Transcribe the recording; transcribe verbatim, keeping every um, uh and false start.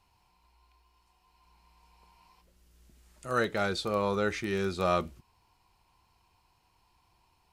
All right, guys, so there she is. Uh,